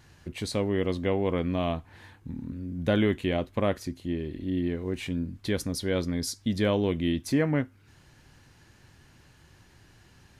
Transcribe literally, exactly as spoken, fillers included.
Часовые разговоры на далекие от практики и очень тесно связанные с идеологией темы.